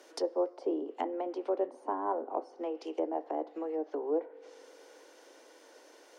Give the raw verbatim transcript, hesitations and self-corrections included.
dy fod ti yn mynd i fod yn sâl os wneud i ddim yfed mwy o ddŵr.